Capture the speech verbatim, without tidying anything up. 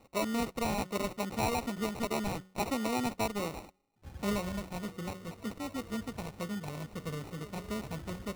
con nuestra corresponsal, Asunción Serena. Asun, muy buenas tardes. Hola, buenas tardes, Pilar. Pues esta es la prensa para hacer un balance, pero los sindicatos han puesto